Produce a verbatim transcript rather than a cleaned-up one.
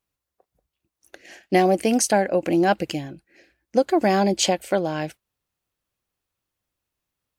Now, when things start opening up again, look around and check for live